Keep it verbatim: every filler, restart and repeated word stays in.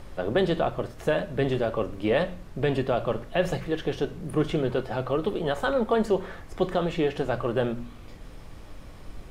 Tak, będzie to akord C, będzie to akord G, będzie to akord F. Za chwileczkę jeszcze wrócimy do tych akordów i na samym końcu spotkamy się jeszcze z akordem